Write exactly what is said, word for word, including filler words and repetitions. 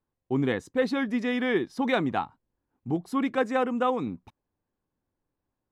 오늘의 스페셜 디제이를 소개합니다. 목소리까지 아름다운